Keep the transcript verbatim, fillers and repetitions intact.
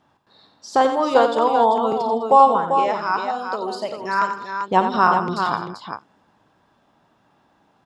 細妹約咗我去土瓜灣嘅下鄉道食晏，飲下午茶。